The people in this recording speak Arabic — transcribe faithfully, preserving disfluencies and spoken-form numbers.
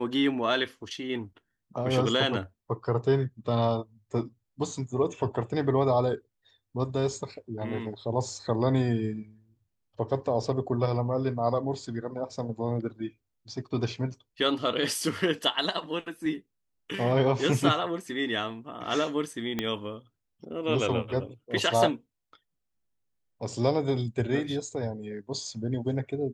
وجيم والف وشين اه يا اسطى فك- وشغلانه. فكرتني انت انا انت- بص انت دلوقتي فكرتني بالواد علاء. الواد ده يا اسطى خ- يعني امم خلاص خلاني فقدت اعصابي كلها لما قال لي ان علاء مرسي بيغني احسن من لانا ديل ري. مسكته ده شملته. يا نهار اسود علاء مرسي. اه يا يس علاء مرسي مين يا عم؟ علاء مرسي مين يابا؟ لا لا لا لسه لا لا بجد لا. مفيش اصل احسن. اصل لانا ديل ري دي يا مفيش. اسطى يعني بص بيني وبينك كده